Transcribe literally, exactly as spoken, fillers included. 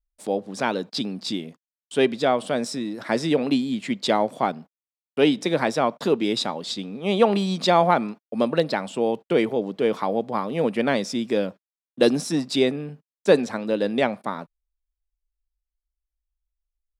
佛菩萨的境界，所以比较算是还是用利益去交换，所以这个还是要特别小心，因为用利益交换，我们不能讲说对或不对，好或不好，因为我觉得那也是一个人世间正常的能量法则。